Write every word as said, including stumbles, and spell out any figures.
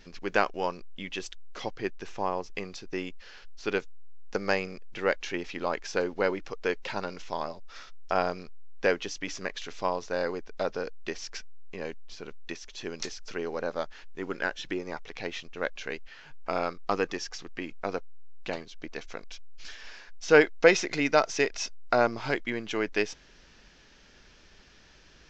With that one, you just copied the files into the sort of the main directory, if you like. So where we put the Canon file, um, there would just be some extra files there with other disks, you know, sort of disk two and disk three or whatever. They wouldn't actually be in the application directory. Um, other disks would be, other games would be different. So basically that's it. Um, hope you enjoyed this.